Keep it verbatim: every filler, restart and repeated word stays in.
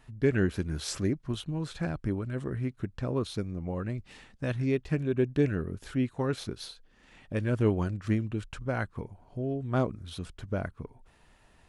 dinners in his sleep, was most happy whenever he could tell us in the morning that he attended a dinner of three courses. Another one dreamed of tobacco, whole mountains of tobacco.